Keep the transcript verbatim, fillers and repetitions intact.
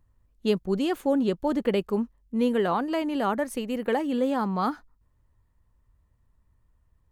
என் புதிய போன் எப்போது கிடைக்கும்? நீங்கள் ஆன்லைனில் ஆர்டர் செய்தீர்களா இல்லையா அம்மா?